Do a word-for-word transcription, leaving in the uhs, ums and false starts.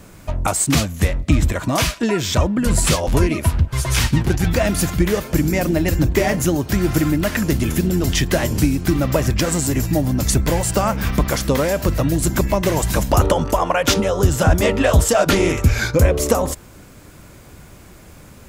основе из трех нот лежал блюзовый риф. Мы продвигаемся вперед примерно лет на пять. Золотые времена, когда дельфин умел читать биты. На базе джаза зарифмовано все просто. Пока что рэп — это музыка подростков. Потом помрачнел и замедлился бит. Рэп стал